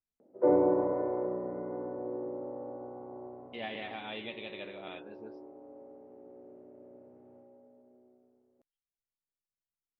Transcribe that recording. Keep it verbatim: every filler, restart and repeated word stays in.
Iya iya, heeh, ingat ingat ingat, heeh, terus terus?